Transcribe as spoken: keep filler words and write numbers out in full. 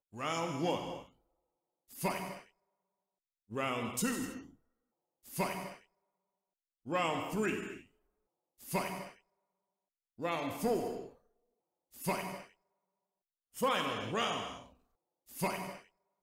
Round one, fight. Round two, fight. Round three, fight. Round four, fight. Final round, fight.